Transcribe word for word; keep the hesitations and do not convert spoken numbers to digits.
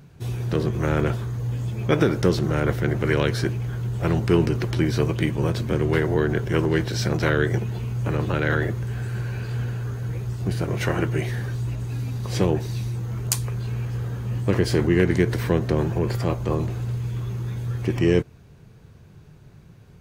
Doesn't matter. Not that it doesn't matter if anybody likes it. I don't build it to please other people. That's a better way of wording it. The other way just sounds arrogant, and I'm not arrogant. At least I don't try to be. So, like I said, we got to get the front done, or the top done. Get the air